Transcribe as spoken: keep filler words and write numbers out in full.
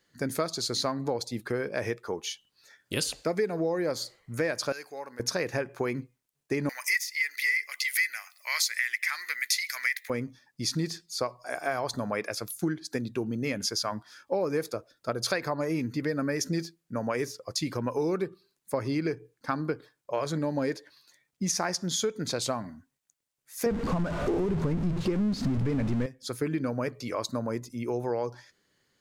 den første sæson, hvor Steve Kerr er head coach. Yes. Der vinder Warriors hver tredje kvartal med tre komma fem point. Det er nummer et i N B A, og de vinder også alle kampe med ti komma et point i snit, så er også nummer et, altså fuldstændig dominerende sæson. Året efter, der er det tre komma en, de vinder med i snit, nummer et, og ti komma otte for hele kampe, også nummer et. I seksten sytten sæsonen, fem komma otte point i gennemsnit vinder de med, selvfølgelig nummer et, de er også nummer et i overall.